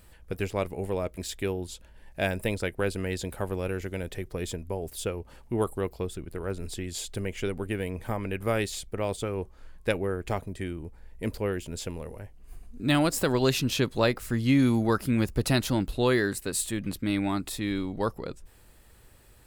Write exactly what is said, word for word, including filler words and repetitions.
but there's a lot of overlapping skills, and things like resumes and cover letters are going to take place in both. So we work real closely with the residencies to make sure that we're giving common advice, but also that we're talking to employers in a similar way. Now, what's the relationship like for you working with potential employers that students may want to work with?